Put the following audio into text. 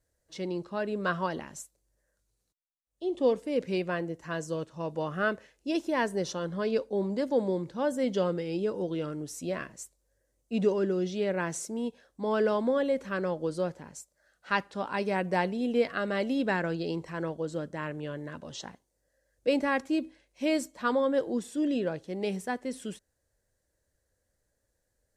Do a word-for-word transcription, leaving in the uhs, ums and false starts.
چنین کاری محال است. این طرفه پیوند تضادها با هم یکی از نشانهای عمده و ممتاز جامعه اقیانوسیه است. ایدئولوژی رسمی مالامال تناقضات است، حتی اگر دلیل عملی برای این تناقضات در میان نباشد. به این ترتیب حزب تمام اصولی را که نهضت سوسیالیسم